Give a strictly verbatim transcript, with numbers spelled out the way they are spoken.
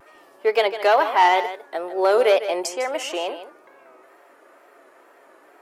You're going to go ahead and load it into your machine.